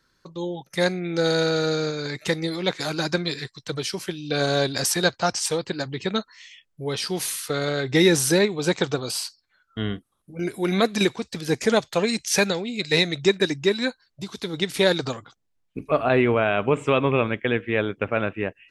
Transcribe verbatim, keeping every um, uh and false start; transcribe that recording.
برضه كان آه، كان يقول لك لا ده كنت بشوف ال- الاسئله بتاعت السوات اللي قبل كده، واشوف آه، جايه ازاي وذاكر ده بس. امم. وال- والماده اللي كنت بذاكرها بطريقه ثانوي اللي هي من الجلده للجليه دي كنت بجيب فيها اقل درجه. ايوه، بص بقى النقطه اللي بنتكلم فيها اللي اتفقنا فيها.